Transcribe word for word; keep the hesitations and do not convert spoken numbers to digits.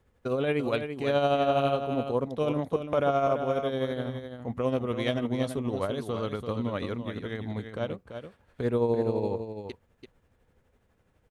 dólar igual queda como corto a lo mejor para poder eh, comprar una propiedad en alguno de esos lugares, o sobre todo en Nueva York, yo creo que es muy caro, pero